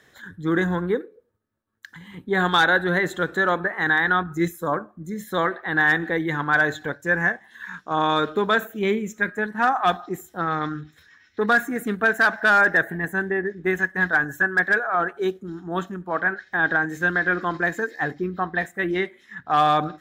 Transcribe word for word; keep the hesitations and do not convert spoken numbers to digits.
जुड़े होंगे। ये हमारा जो है structure of the anion of जिस सॉल्ट, जिस सॉल्ट एनायन का ये हमारा स्ट्रक्चर है। तो बस यही स्ट्रक्चर था। अब इस तो बस ये सिंपल सा आपका डेफिनेशन दे दे सकते हैं ट्रांजिशन मेटल। और एक most important transition metal complexes alkene complex का ये